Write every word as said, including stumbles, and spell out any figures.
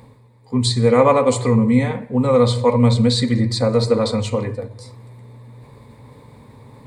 Considerava la gastronomia una de les formes més civilitzades de la sensualitat.